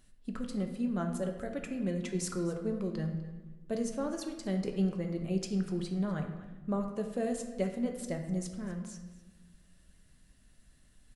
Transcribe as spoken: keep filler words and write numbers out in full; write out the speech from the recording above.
He put in a few months at a preparatory military school at Wimbledon, but his father's return to England in eighteen forty-nine marked the first definite step in his plans.